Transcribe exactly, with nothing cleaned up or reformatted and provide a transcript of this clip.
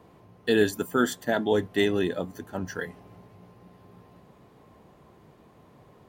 It is the first tabloid daily of the country.